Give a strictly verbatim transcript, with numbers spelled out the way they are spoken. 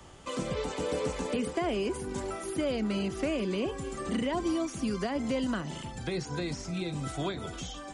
Esta es C M F L Radio Ciudad del Mar. Desde Cienfuegos,